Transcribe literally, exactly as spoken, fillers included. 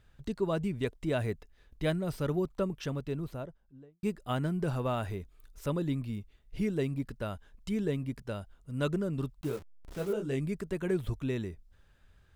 भौतिकवादी व्यक्ती आहेत, त्यांना सर्वोत्तम क्षमतेनुसार लैंगिक आनंद हवा आहे, समलिंगी, ही लैंगिकता, ती लैंगिकता, नग्न नृत्य, सगळं लैंगिकतेकडे झुकलेले.